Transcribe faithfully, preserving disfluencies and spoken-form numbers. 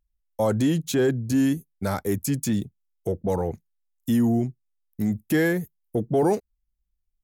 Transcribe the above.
ọdịiche dị n'etiti ụkpụrụ iwu nke ụkpụrụ